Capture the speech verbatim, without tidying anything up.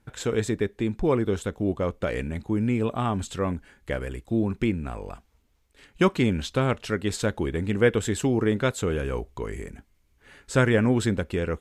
Jakso esitettiin puolitoista kuukautta ennen kuin Neil Armstrong käveli kuun pinnalla. Jokin Star Trekissa kuitenkin vetosi suuriin katsojajoukkoihin. Sarjan uusintakierroksessa